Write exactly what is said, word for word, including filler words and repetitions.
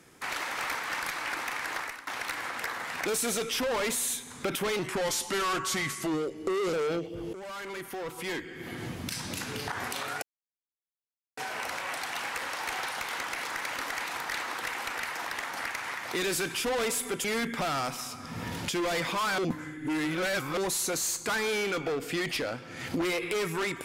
This is a choice between prosperity for all or only for a few. It is a choice between a new path to a higher, more sustainable future where every